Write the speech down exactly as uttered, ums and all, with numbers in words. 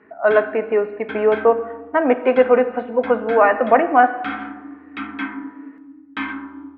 लगती थी उसकी, पियो तो ना मिट्टी की थोड़ी खुशबू खुशबू आए तो बड़ी मस्त